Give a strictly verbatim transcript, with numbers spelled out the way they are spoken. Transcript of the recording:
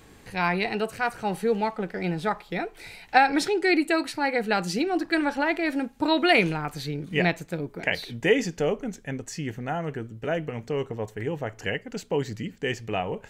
graaien. En dat gaat gewoon veel makkelijker in een zakje. Uh, misschien kun je die tokens gelijk even laten zien. Want dan kunnen we gelijk even een probleem laten zien ja. met de tokens. Kijk, deze tokens, en dat zie je voornamelijk, het blijkbaar een token wat we heel vaak trekken. Dat is positief, deze blauwe.